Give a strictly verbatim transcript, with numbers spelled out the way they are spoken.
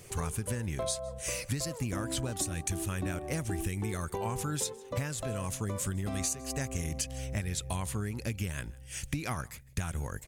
profit venues. Visit the Ark's website to find out everything the Ark offers, has been offering for nearly six decades, and is offering again. the ark dot org.